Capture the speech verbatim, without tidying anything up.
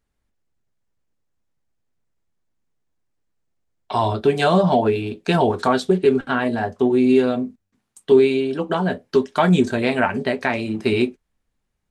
Ờ, tôi nhớ hồi cái hồi coi Squid Game hai là tôi ờ, tôi lúc đó là tôi có nhiều thời gian rảnh để cày thiệt.